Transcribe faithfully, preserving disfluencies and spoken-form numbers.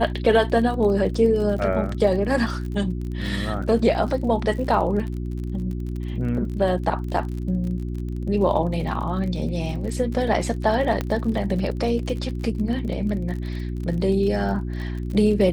Cái đó tới nó vui thôi chứ tôi Ờ. không chơi cái đó đâu. Ừm, đúng rồi. Tôi dở với cái môn đánh cầu đó. Ừm, Ừm. Và tập tập ừm, đi bộ này nọ nhẹ nhàng với với lại sắp tới rồi tớ cũng đang tìm hiểu cái cái trekking á để mình mình đi ờ, đi về